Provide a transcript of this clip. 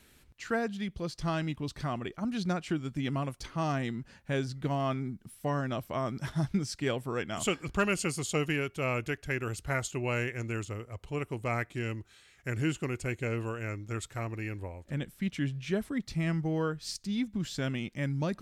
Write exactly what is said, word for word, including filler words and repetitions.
Tragedy plus time equals comedy. I'm just not sure that the amount of time has gone far enough on, on the scale for right now. So the premise is the Soviet uh, dictator has passed away and there's a, a political vacuum, and who's going to take over, and there's comedy involved. And it features Jeffrey Tambor, Steve Buscemi, and Michael